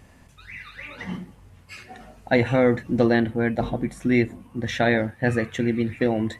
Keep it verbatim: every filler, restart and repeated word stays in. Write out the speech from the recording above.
I heard The Land Where the Hobbits Live, The Shire has actually been filmed.